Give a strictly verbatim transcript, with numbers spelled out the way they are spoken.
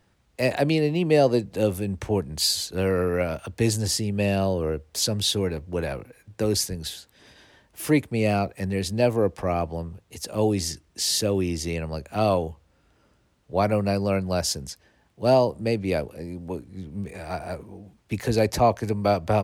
I mean, an email that of importance, or a business email, or some sort of whatever. Those things freak me out, and there's never a problem. It's always so easy, and I'm like, oh, why don't I learn lessons? Well, maybe I, I because I talk about, about